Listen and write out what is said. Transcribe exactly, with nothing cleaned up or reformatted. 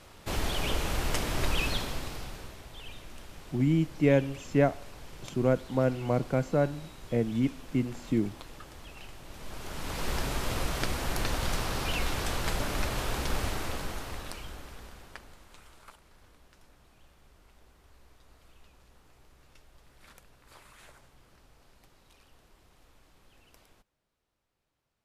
Wee Tian Siak, Suratman Markasan, and Yip Pin Xiu.